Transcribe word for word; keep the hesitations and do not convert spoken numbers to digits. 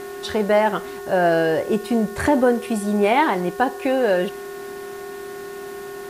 Schreiber euh, est une très bonne cuisinière, elle n'est pas que... Euh,